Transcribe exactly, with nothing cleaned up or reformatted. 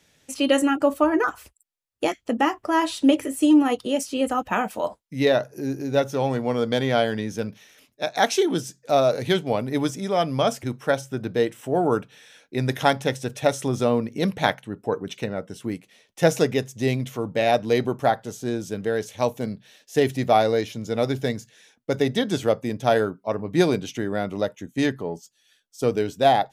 E S G does not go far enough. Yet the backlash makes it seem like E S G is all powerful. Yeah, that's only one of the many ironies. And actually, it was uh, here's one. It was Elon Musk who pressed the debate forward in the context of Tesla's own impact report, which came out this week. Tesla gets dinged for bad labor practices and various health and safety violations and other things, but they did disrupt the entire automobile industry around electric vehicles. So there's that.